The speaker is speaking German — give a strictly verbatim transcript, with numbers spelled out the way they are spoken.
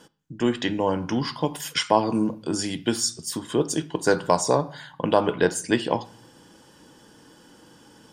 Durch den neuen Duschkopf sparen Sie bis zu vierzig Prozent Wasser und damit letztlich auch